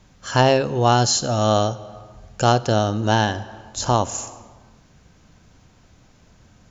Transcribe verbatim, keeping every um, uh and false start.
He was a good man, tough.